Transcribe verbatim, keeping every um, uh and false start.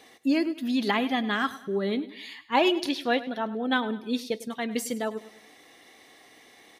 irgendwie leider nachholen. Eigentlich wollten Ramona und ich jetzt noch ein bisschen darüber